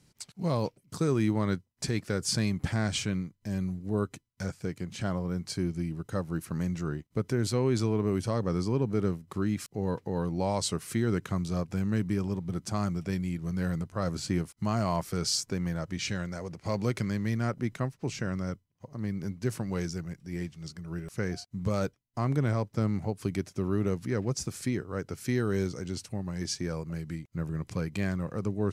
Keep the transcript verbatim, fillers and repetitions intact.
Well, clearly you want to take that same passion and work ethic and channel it into the recovery from injury. But there's always a little bit we talk about. There's a little bit of grief or, or loss or fear that comes up. There may be a little bit of time that they need when they're in the privacy of my office. They may not be sharing that with the public, and they may not be comfortable sharing that. I mean, in different ways, they may, the agent is going to read a face. But I'm going to help them hopefully get to the root of, yeah, what's the fear, right? The fear is I just tore my A C L and maybe never going to play again. Or, or the worst